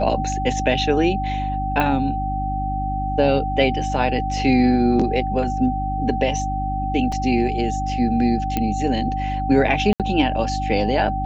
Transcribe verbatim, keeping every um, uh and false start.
jobs, especially. Um, so they decided to, it was the best thing to do is to move to New Zealand. We were actually looking at Australia,